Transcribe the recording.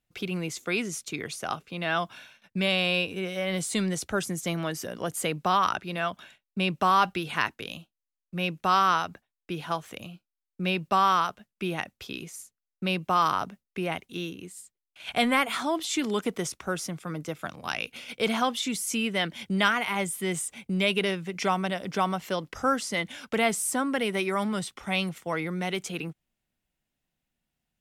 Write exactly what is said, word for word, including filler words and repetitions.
repeating these phrases to yourself, you know, may, and assume this person's name was, uh, let's say Bob, you know, may Bob be happy. May Bob be healthy. May Bob be at peace. May Bob be at ease. And that helps you look at this person from a different light. It helps you see them not as this negative, drama, drama-filled person, but as somebody that you're almost praying for, you're meditating